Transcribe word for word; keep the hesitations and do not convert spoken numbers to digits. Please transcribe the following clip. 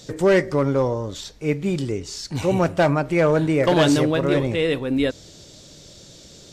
Fue con los ediles. ¿Cómo estás, Matías? Buen día. ¿Cómo andan? Buen día a ustedes, buen día.